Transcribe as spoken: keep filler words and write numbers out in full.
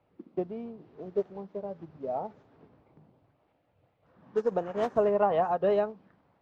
Jadi untuk monstera dia itu sebenarnya selera ya, ada yang